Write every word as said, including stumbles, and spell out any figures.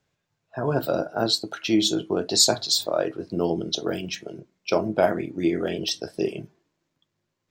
However, as the producers were dissatisfied with Norman's arrangement, John Barry rearranged the theme.